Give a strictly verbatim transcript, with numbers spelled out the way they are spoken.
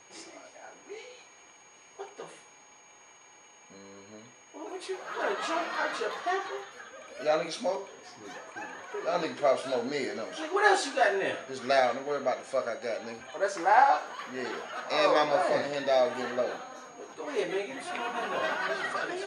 This nigga got me. What the f? Mm-hmm. What would you want? Jump out your pepper? Y'all niggas smoke? Y'all niggas probably smoke me or nothing. Like, what else you got in there? It's loud. Don't worry about the fuck I got, nigga. Oh, that's loud? Yeah. And oh, my motherfucking hen dog getting low. Go ahead, man. Get some more hen dog.